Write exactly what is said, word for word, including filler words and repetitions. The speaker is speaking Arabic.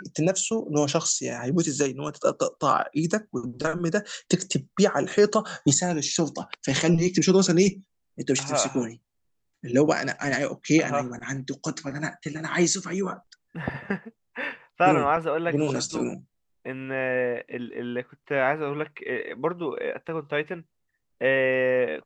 نفسه ان هو شخص يعني هيموت ازاي، ان هو تقطع ايدك والدم ده تكتب بيه على الحيطه يسال الشرطه فيخلي يكتب شرطه مثلا ايه انتوا مش هتمسكوني، اللي هو انا انا اوكي انا انا عندي قدره ان انا اقتل اللي انا عايزه في اي وقت. فعلا عايز اقول لك ان اللي كنت عايز اقول لك برضو اتاك اون تايتن